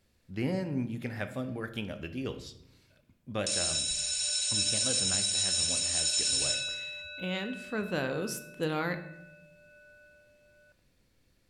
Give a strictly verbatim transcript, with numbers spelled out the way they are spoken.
then you can have fun working out the deals. But um, you can't let the nice to haves and want to haves get in the way. And for those that aren't